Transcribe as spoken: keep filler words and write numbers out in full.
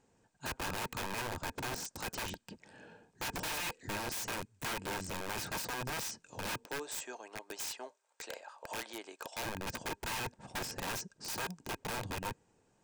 apparait comme une réponse stratégique. Le projet lancé dès les années soixante-dix repose sur une ambition claire, relier les grandes métropoles françaises sans dépendre des